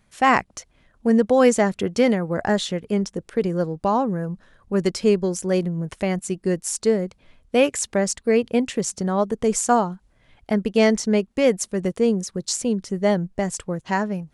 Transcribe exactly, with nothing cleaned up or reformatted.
Fact, when the boys after dinner were ushered into the pretty little ballroom where the tables laden with fancy goods stood, they expressed great interest in all that they saw, and began to make bids for the things which seemed to them best worth having.